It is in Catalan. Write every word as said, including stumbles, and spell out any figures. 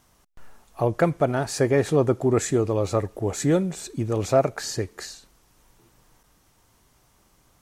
El campanar segueix la decoració de les arcuacions i dels arcs cecs.